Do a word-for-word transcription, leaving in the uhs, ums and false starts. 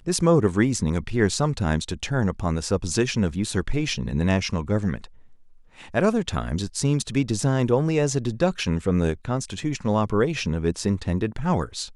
This mode of reasoning appears sometimes to turn upon the supposition of usurpation in the national government. At other times, it seems to be designed only as a deduction from the constitutional operation of its intended powers.